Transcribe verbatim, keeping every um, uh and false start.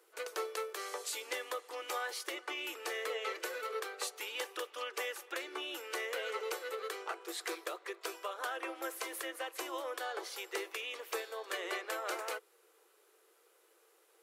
Cine mă cunoaște bine știe totul despre mine. Atunci când beau cât un pahar eu mă simt senzațional și devin fenomenal.